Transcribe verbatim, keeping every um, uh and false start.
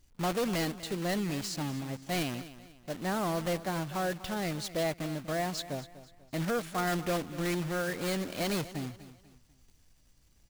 Mother meant to lend me some, I think, but now they've got hard times back in Nebraska, and her farm don't bring her in anything.